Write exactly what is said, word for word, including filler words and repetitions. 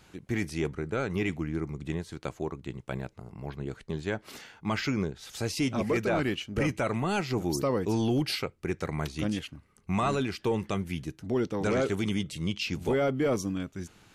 перед зеброй, да, нерегулируемый, где нет светофора, где непонятно, можно ехать, нельзя. Машины в соседних рядах речь, да. притормаживают, Вставайте. лучше притормозить. Конечно. Мало ли, что он там видит. Более того, даже вы, если вы не видите ничего. Вы обязаны это сделать.